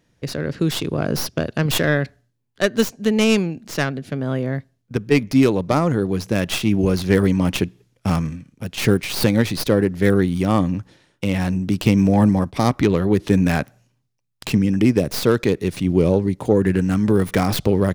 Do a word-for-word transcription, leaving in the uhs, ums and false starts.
sort of who she was, but I'm sure uh, this, the name sounded familiar. The big deal about her was that she was very much a, um, a church singer. She started very young and became more and more popular within that community, that circuit, if you will, recorded a number of gospel rec-